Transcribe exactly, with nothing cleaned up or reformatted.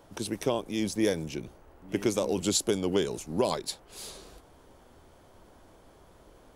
Because we can't use the engine, because that will just spin the wheels. Right.